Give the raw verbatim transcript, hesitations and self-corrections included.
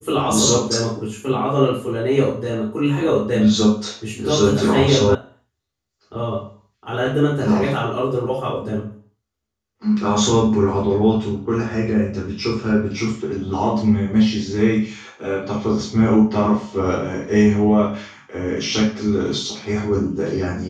في العضلة بالظبط. قدامك، بتشوف العضلة الفلانية قدامك، كل حاجة قدامك. بالظبط. مش بتقعد بالظبط تتخيل الأعصاب. بقى. اه. على قد ما انت الحاجات على الأرض الواقع قدامك. الأعصاب والعضلات وكل حاجة أنت بتشوفها، بتشوف العظم ماشي إزاي، آه، بتعرف أسمائه، بتعرف آه، إيه هو آه، الشكل الصحيح وال يعني